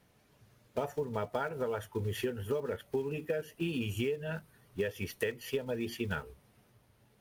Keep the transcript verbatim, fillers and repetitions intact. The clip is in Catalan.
Va formar part de les comissions d'Obres Públiques i Higiene i Assistència Medicinal.